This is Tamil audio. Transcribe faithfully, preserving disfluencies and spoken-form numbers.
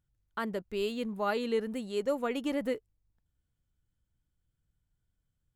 அந்த பேயின் வாயிலிருந்து ஏதோ வழிகிறது.